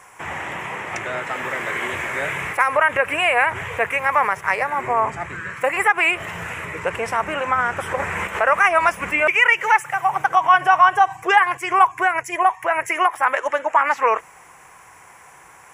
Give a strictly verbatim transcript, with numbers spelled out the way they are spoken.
Ada campuran dagingnya juga. Campuran dagingnya ya? Daging apa mas? Ayam apa? Sapi. Daging sapi? Daging sapi lima ratus kok. Barokah ya mas Budi. Iki request kok teko kanca-kanca bang cilok, bang cilok, bang cilok sampai kupingku panas lur.